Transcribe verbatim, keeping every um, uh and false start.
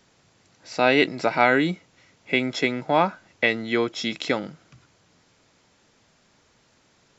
Said Zahari Heng Cheng Hwa and Yeo Chee Kiong